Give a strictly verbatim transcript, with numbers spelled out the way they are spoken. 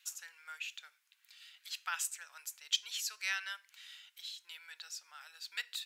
basteln möchte. Ich bastel on stage nicht so gerne. Ich nehme das immer alles mit